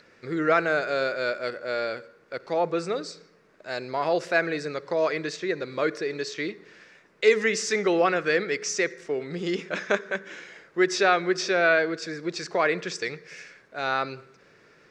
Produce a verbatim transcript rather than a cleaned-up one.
who run a, a, a, a car business, and my whole family is in the car industry and the motor industry. Every single one of them, except for me, which um, which uh, which is which is quite interesting. Um,